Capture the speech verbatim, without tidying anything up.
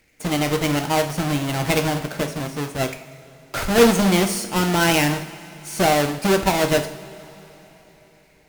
and everything, then all of a sudden, you know, heading home for Christmas is like craziness on my end. So do apologize.